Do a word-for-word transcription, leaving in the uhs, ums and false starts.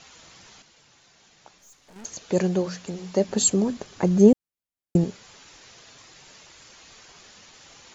Стас Пердушкин, Депеш Мод один.